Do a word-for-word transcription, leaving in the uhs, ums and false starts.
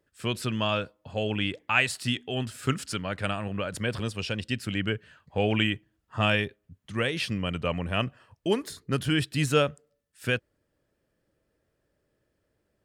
vierzehn Mal Holy Iced und fünfzehn Mal, keine Ahnung, warum da eins mehr drin ist, wahrscheinlich dir zuliebe, Holy Hydration, meine Damen und Herren. Und natürlich dieser fette